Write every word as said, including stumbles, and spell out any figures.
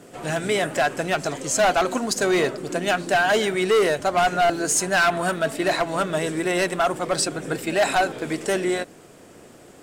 الأهمية متاع التنويع متاع الاقتصاد على كل مستويات، والتنويع متاع أي ولاية. طبعا الصناعة مهمة، الفلاحة مهمة، هي الولاية هذه معروفة برشا بالفلاحة، فبالتالي